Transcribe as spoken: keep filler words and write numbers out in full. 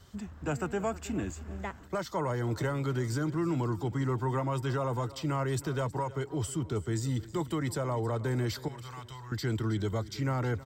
De asta te vaccinezi. Da. La școala Ion Creangă, de exemplu, numărul copiilor programați deja la vaccinare este de aproape o sută pe zi. Doctorița Laura Deneș, coordonatorul centrului de vaccinare,